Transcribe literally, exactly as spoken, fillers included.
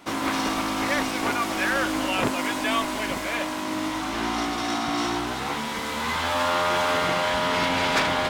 We actually went up there the last time. It's down quite a bit.